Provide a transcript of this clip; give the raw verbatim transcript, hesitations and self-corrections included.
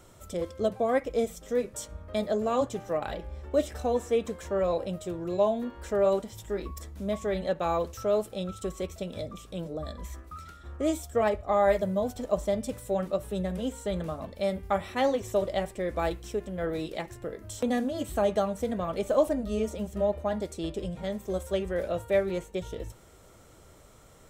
The bark is stripped and allowed to dry, which causes it to curl into long, curled strips measuring about twelve inches to sixteen inches in length. These stripes are the most authentic form of Vietnamese cinnamon and are highly sought after by culinary experts. Vietnamese Saigon cinnamon is often used in small quantity to enhance the flavor of various dishes.